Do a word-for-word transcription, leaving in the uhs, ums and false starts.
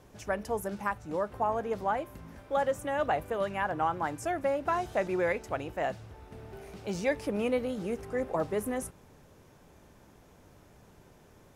rentals impact your quality of life? Let us know by filling out an online survey by February twenty-fifth. Is your community, youth group, or business